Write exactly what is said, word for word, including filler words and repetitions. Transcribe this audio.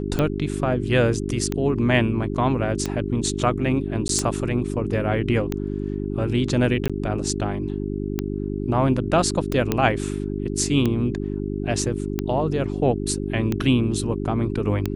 thirty-five years, these old men, my comrades, had been struggling and suffering for their ideal, a regenerated Palestine. Now, in the dusk of their life, it seemed as if all their hopes and dreams were coming to ruin.